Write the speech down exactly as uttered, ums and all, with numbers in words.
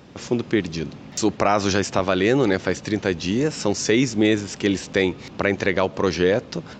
Fundo perdido. O prazo já está valendo, né? Faz trinta dias, são seis meses que eles têm para entregar o projeto.